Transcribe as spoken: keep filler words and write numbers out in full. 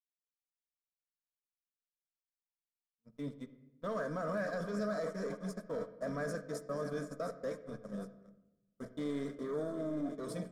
Entendi. Não, é, mano, é, às vezes é, é, que- é que você falou, é mais a questão, às vezes, da técnica mesmo. Porque eu, eu sempre